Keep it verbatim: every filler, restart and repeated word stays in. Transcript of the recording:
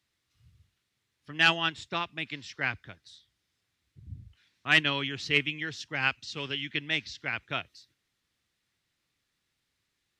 From now on, stop making scrap cuts. I know you're saving your scrap so that you can make scrap cuts.